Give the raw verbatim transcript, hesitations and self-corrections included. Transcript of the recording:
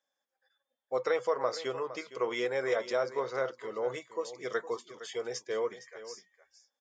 Otra información útil proviene de hallazgos arqueológicos y reconstrucciones teóricas.